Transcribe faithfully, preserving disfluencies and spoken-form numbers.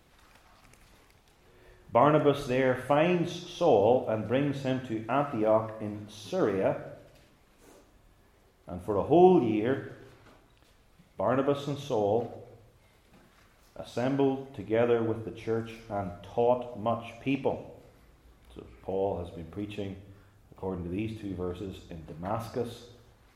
Barnabas there finds Saul and brings him to Antioch in Syria. And for a whole year, Barnabas and Saul assembled together with the church and taught much people. So Paul has been preaching, according to these two verses, in Damascus